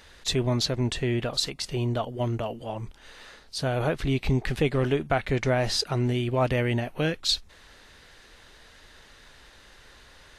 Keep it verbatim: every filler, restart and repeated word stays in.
two one seven two dot sixteen dot one dot one. So hopefully you can configure a loopback address and the wide area networks.